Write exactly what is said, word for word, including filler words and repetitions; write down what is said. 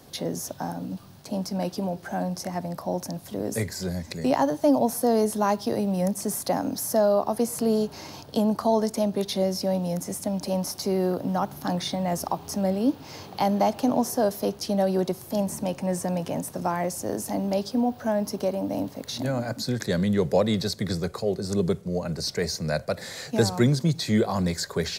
which is um, tend to make you more prone to having colds and flus. Exactly. The other thing also is like your immune system. So obviously in colder temperatures, your immune system tends to not function as optimally, and that can also affect, you know, your defense mechanism against the viruses and make you more prone to getting the infection. No, absolutely. I mean, your body, just because of the cold, is a little bit more under stress than that. But yeah. This brings me to our next question.